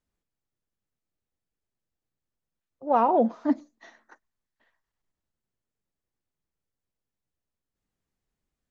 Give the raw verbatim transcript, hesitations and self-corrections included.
Uau!